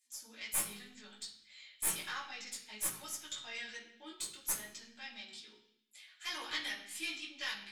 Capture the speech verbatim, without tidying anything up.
zu erzählen wird. Sie arbeitet als Kursbetreuerin und Dozentin bei Mentio. Hallo Anne, vielen lieben Dank.